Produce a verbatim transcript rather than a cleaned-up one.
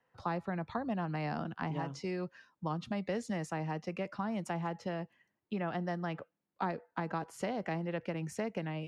apply for an apartment on my own. I yeah. had to launch my business. I had to get clients. I had to, you know, and then like I, I got sick. I ended up getting sick and I,